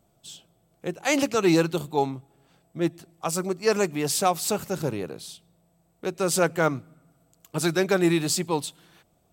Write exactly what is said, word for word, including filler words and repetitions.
Het eintlik na die Here toe gekom met, as ek moet eerlik wees, selfsugtige redes. Weet, as ek, um, as ek dink aan hierdie disciples,